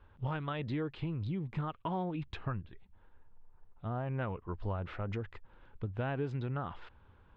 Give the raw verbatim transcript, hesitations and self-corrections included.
Why, my dear king, you've got all eternity." "I know it," replied Frederick, "but that isn't enough.